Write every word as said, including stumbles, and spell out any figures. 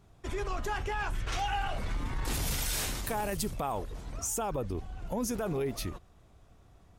Cara de Pau, sábado, onze da noite.